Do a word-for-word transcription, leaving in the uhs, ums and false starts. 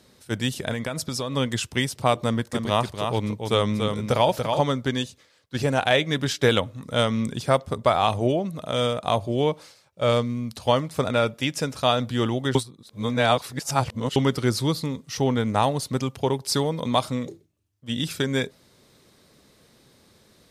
für dich einen ganz besonderen Gesprächspartner mitgebracht, mitgebracht und, und ähm, drauf gekommen bin ich durch eine eigene Bestellung. Ähm, ich habe bei Aho, äh, Aho ähm, träumt von einer dezentralen biologischen, somit ressourcenschonenden Nahrungsmittelproduktion und machen, wie ich finde,